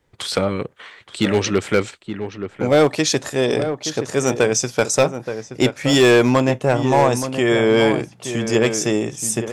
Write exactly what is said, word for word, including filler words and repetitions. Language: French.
tout ça, euh, qui longe le fleuve, qui longe le fleuve. Ouais, ok, je serais très, ouais, okay, je serais très, très intéressé de faire ça. Et puis, euh, monétairement, est-ce que tu dirais que c'est, c'est